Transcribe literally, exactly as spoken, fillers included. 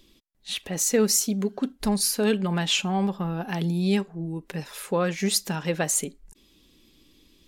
Je passais aussi beaucoup de temps seule dans ma chambre à lire ou parfois juste à rêvasser.